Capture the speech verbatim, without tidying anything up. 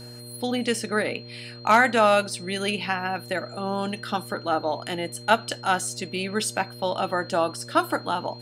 fully disagree. Our dogs really have their own comfort level, and it's up to us to be respectful of our dog's comfort level.